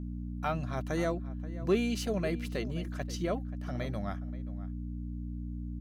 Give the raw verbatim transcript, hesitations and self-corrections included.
आं हाथायाव बै सेवनाय फिथाइनि खाथियाव थांनाय नङा।